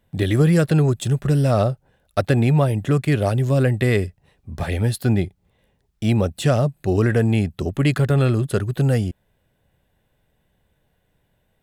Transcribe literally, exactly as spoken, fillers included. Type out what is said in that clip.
Delivery అతను వచ్చినప్పుడల్లా, అతన్ని మా ఇంట్లోకి రానివ్వాలంటే భయమేస్తుంది. ఈ మధ్య బోలెడన్ని దోపిడీ ఘటనలు జరుగుతున్నాయి.